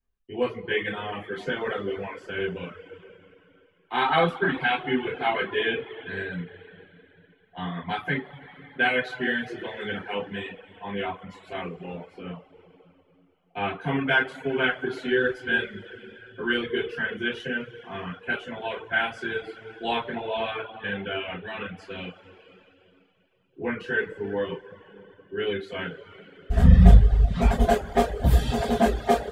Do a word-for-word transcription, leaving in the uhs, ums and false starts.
he wasn't big enough, or say whatever they want to say, but I, I was pretty happy with how I did, and um, I think that experience is only going to help me on the offensive side of the ball. So uh, coming back to fullback this year, it's been a really good transition, uh, catching a lot of passes, blocking a lot, and uh, running. So wouldn't trade it for the world. Really excited.